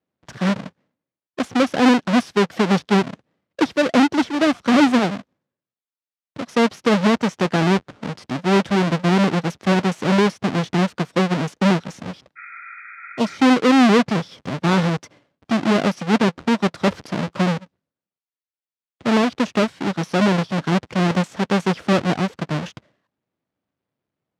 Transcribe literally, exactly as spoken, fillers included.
Es muss einen Ausweg für mich geben. Ich will endlich wieder frei sein. Doch selbst der härteste Galopp und die wohltuende Wärme ihres Pferdes erlösten ihr schlafgefrorenes Inneres nicht. Es schien unmöglich, der Wahrheit, die ihr aus jeder Pore tropft, zu entkommen. Der leichte Stoff ihres sommerlichen Reitkleides hatte sich vor ihr aufgebauscht,